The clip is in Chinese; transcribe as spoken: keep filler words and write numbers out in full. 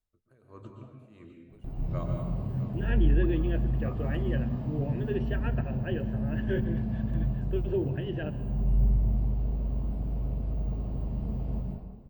配合度估计不是很高。那你这个应该是比较专业的，我们这个瞎打哪有啥，都是玩一下。